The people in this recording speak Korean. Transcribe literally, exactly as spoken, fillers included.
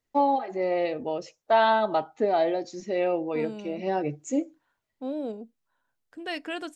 어 이제 뭐 "식당, 마트 알려주세요." 뭐 이렇게 어. 해야겠지? 어. 근데 그래도